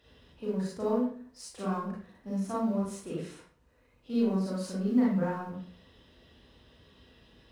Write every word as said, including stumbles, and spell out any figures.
He was tall, strong, and somewhat stiff. He was also lean and brown.